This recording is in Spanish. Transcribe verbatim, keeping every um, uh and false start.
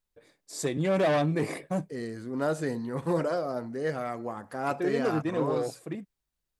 Señora bandeja. Es una señora bandeja, Estoy aguacate, viendo que tiene huevos arroz. fritos.